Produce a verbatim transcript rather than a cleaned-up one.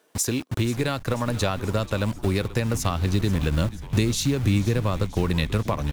സിൽ ഭീകരാക്രമണ ജാഗ്രതാ തലം ഉയർത്തേണ്ട സാഹചര്യമില്ലെന്ന് ദേശീയ ഭീകരവാദ കോർഡിനേറ്റർ പറഞ്ഞു.